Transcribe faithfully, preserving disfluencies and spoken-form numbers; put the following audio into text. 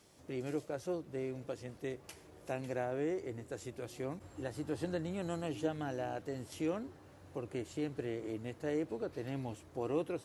Primeros casos de un paciente tan grave en esta situación. La situación del niño no nos llama la atención porque siempre en esta época tenemos por otros